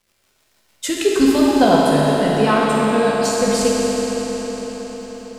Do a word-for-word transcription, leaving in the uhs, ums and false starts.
Çünkü kafanı dağıtıyor, değil mi? Diğer türlü, işte, bir şekil